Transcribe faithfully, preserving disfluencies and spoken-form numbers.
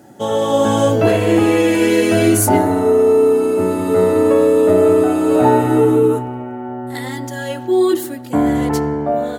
Always knew, and I won't forget.